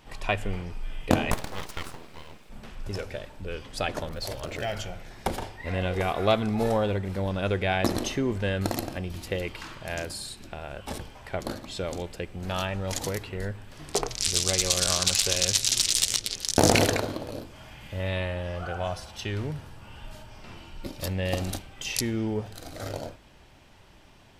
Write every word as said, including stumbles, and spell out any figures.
Typhoon guy. He's okay. The Cyclone missile launcher. Gotcha. And then I've got eleven more that are going to go on the other guys, and two of them I need to take as uh, cover. So we'll take nine real quick here. The regular armor save. And I lost two. And then two